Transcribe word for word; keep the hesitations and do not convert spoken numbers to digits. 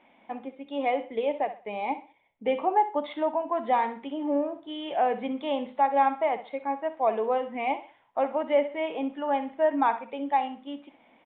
हम किसी की हेल्प ले सकते हैं। देखो मैं कुछ लोगों को जानती हूँ कि अ, जिनके इंस्टाग्राम पे अच्छे खासे फॉलोअर्स हैं और वो जैसे इन्फ्लुएंसर मार्केटिंग काइंड की चीज़